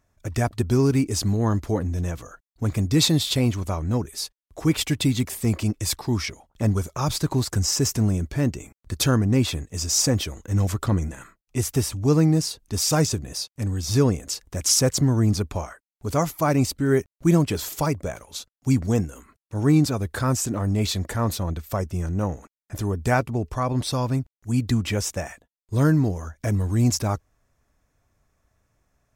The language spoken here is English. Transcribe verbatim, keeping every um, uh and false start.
Adaptability is more important than ever. When conditions change without notice, quick strategic thinking is crucial. And with obstacles consistently impending, determination is essential in overcoming them. It's this willingness, decisiveness, and resilience that sets Marines apart. With our fighting spirit, we don't just fight battles, we win them. Marines are the constant our nation counts on to fight the unknown. And through adaptable problem solving, we do just that. Learn more at marines dot com.